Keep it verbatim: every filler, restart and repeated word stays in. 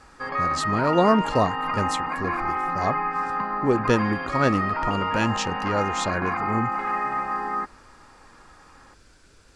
"That is my alarm clock," answered Flippity Flop, who had been reclining upon a bench at the other side of the room.